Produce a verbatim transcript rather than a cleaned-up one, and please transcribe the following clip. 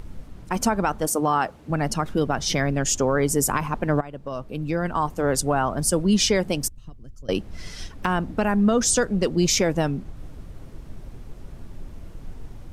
I talk about this a lot when I talk to people about sharing their stories, is I happen to write a book and you're an author as well. And so we share things publicly. Um, but I'm most certain that we share them